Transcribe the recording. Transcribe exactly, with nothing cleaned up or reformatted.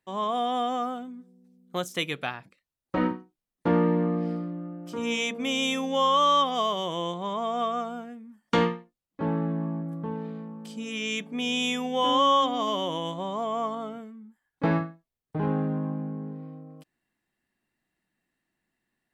warm. Let's take it back. Keep me warm. Keep me warm.